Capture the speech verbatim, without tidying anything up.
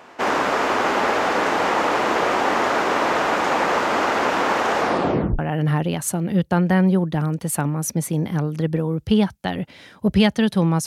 Den här resan, utan den gjorde han tillsammans med sin äldre bror Peter. Och Peter och Thomas